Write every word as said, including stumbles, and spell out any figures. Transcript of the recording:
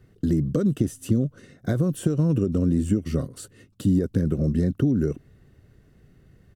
les bonnes questions avant de se rendre dans les urgences, qui atteindront bientôt leur